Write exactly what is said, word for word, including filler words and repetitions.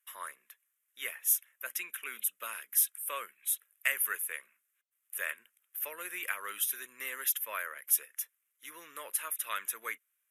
Hind. Yes, that includes bags, phones, everything. Then, follow the arrows to the nearest fire exit. You will not have time to wait.